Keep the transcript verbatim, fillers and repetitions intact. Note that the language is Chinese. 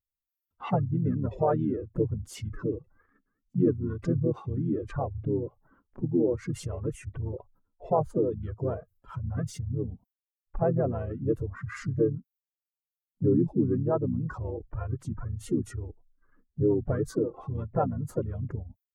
旱金莲的花叶都很奇特，叶子真和荷叶差不多，不过是小了许多，花色也怪，很难形容，拍下来也总是失真。有一户人家的门口摆了几盆绣球，有白色和淡蓝色两种，